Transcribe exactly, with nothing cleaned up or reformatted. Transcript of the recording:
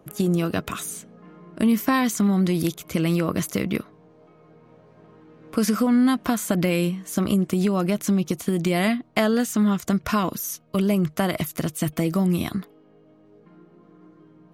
yin-yoga-pass. Ungefär som om du gick till en yogastudio. Positionerna passar dig som inte yogat så mycket tidigare eller som haft en paus och längtar efter att sätta igång igen.